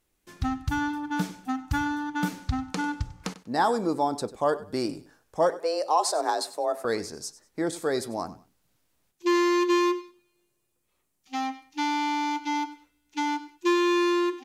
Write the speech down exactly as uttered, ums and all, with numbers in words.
Now we move on to part B. Part B also has four phrases. Here's phrase one.